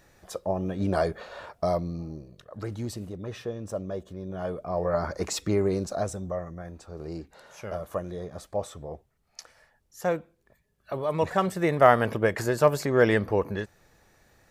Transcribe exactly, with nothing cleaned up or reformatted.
on, you know, um, reducing the emissions and making, you know, our uh, experience as environmentally sure. uh, friendly as possible. So, and we'll come to the environmental bit because it's obviously really important.